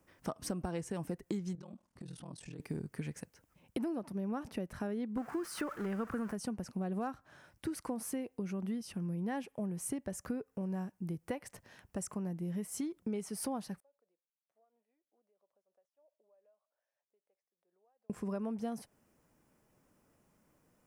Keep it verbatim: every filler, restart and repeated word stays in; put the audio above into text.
Enfin, ça me paraissait en fait évident que ce soit un sujet que, que j'accepte. Et donc dans ton mémoire, tu as travaillé beaucoup sur les représentations, parce qu'on va le voir, tout ce qu'on sait aujourd'hui sur le Moyen-Âge, on le sait parce qu'on a des textes, parce qu'on a des récits, mais ce sont à chaque fois que des points de vue ou des représentations ou alors des textes de loi. Donc il faut vraiment bien...